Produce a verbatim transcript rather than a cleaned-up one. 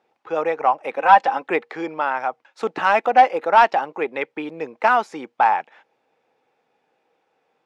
เพื่อเรียกร้องเอกราชจากอังกฤษคืนมาครับสุดท้ายก็ได้เอกราชจากอังกฤษในปีหนึ่งพันเก้าร้อยสี่สิบแปด